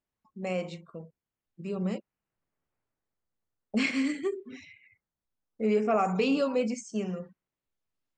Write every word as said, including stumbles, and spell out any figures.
Médico. Biomédico? Eu ia falar biomedicino.